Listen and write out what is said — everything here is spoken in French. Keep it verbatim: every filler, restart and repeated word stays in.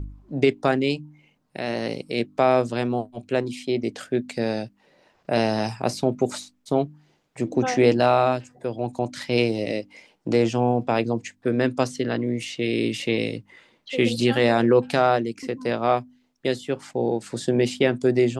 dépanner euh, et pas vraiment planifier des trucs euh, euh, à cent pour cent. Du coup, tu es Ouais. là, tu peux rencontrer euh, des gens. Par exemple, tu peux même passer la nuit chez, chez, Chez chez je quelqu'un. dirais, un local, Mhm. et cetera. Bien sûr, faut, faut se méfier un peu des gens.